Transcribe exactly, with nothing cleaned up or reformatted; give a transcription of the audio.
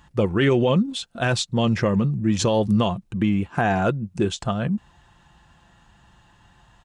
"The real ones?" asked Moncharmin, resolved not to be had this time.